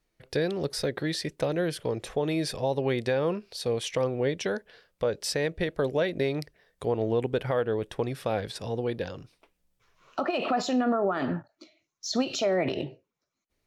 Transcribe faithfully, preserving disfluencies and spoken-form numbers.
In. Looks like Greasy Thunder is going twenties all the way down, so strong wager, but Sandpaper Lightning going a little bit harder with twenty-fives all the way down. Okay, question number one. Sweet Charity.